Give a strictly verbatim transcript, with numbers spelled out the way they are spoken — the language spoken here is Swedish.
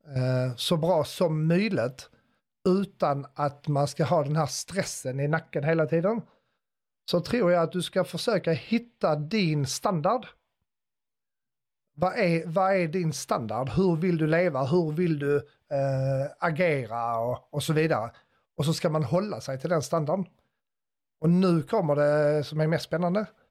eh, så bra som möjligt utan att man ska ha den här stressen i nacken hela tiden, så tror jag att du ska försöka hitta din standard. Vad är, vad är din standard? Hur vill du leva? Hur vill du eh, agera? Och, och så vidare. Och så ska man hålla sig till den standarden. Och nu kommer det som är mest spännande.